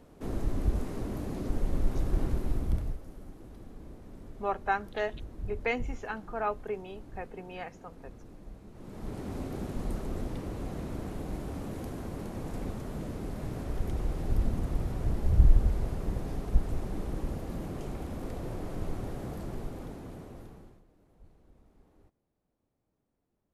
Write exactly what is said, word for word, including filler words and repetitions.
Mortante, li pensis ankoraŭ pri mi kaj pri mia estonteco.